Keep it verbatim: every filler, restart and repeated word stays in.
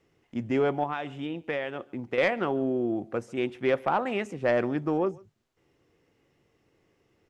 e deu hemorragia interna, interna, o paciente veio à falência, já era um idoso.